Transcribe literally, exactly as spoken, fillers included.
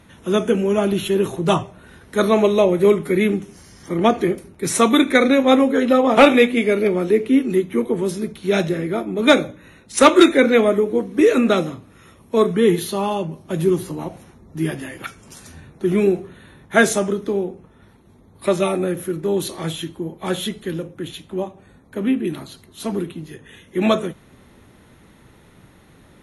हजरत मौला अली शेर खुदा करम अल्लाह वजहुल करीम फरमाते हैं कि सब्र करने वालों के अलावा हर नेकी करने वाले की नेकियों को फजल किया जाएगा, मगर सब्र करने वालों को बेअंदाजा और बेहिसाब अजर सवाब दिया जाएगा। तो यूं है सब्र तो खजाना फिरदौस आशिको, आशिक के लब पे शिकवा कभी भी ना सके। सब्र कीजिए, हिम्मत रखिए।